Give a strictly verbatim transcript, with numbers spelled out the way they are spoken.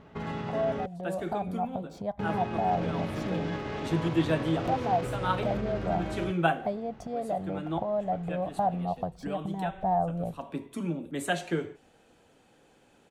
Parce que comme tout le monde, avant de tomber en fauteuil, j'ai dû déjà dire, ça m'arrive, je me tire une balle. Sauf que maintenant, je peux plus appuyer sur les gâchettes. Le handicap, ça peut frapper tout le monde. Mais sache que